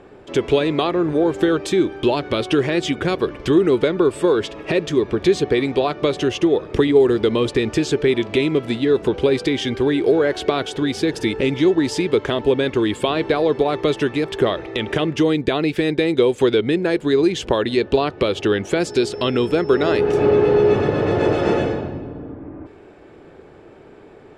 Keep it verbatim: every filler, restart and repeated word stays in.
To play Modern Warfare two, Blockbuster has you covered. Through November first, head to a participating Blockbuster store. Pre-order the most anticipated game of the year for PlayStation three or Xbox three sixty, and you'll receive a complimentary five dollar Blockbuster gift card. And come join Donnie Fandango for the midnight release party at Blockbuster in Festus on November ninth.